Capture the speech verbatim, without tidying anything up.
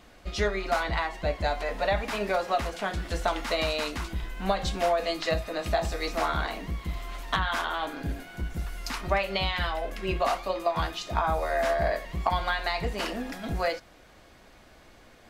jury line aspect of it, but Everything Girls Love has turned into something much more than just an accessories line. Um, right now, we've also launched our online magazine, mm-hmm. which